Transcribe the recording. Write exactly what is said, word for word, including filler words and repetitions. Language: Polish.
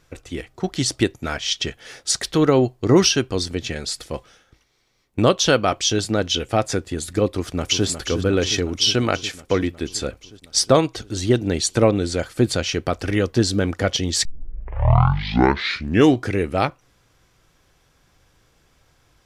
partię Kukiz piętnaście, z którą ruszy po zwycięstwo. No trzeba przyznać, że facet jest gotów na wszystko, byle się utrzymać w polityce. Stąd z jednej strony zachwyca się patriotyzmem Kaczyńskiego, zaś nie ukrywa,